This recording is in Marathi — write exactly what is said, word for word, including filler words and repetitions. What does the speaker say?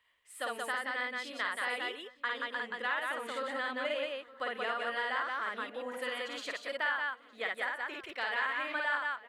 संसाधनांची नासाडी आणि अंतराळ संशोधनामुळे पर्यावरणाला हानी पोहोचण्याची शक्यता याचा तिटकारा आहे मला.